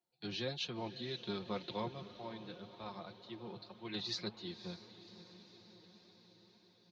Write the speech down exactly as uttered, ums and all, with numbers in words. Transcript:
Eugène Chevandier de Valdrome prend une part active aux travaux législatifs.